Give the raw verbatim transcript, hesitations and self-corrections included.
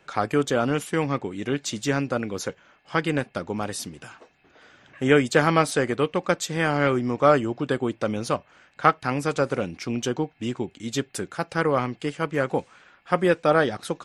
가교 제안을 수용하고 이를 지지한다는 것을 확인했다고 말했습니다. 이어 이제 하마스에게도 똑같이 해야 할 의무가 요구되고 있다면서 각 당사자들은 중재국 미국, 이집트, 카타르와 함께 협의하고 합의에 따라 약속한